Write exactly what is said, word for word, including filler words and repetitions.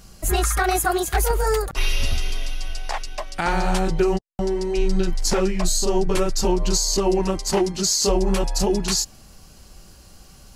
Snitched on his homies for some food. I don't mean to tell you so, but I told you so, and I told you so, and I told you so.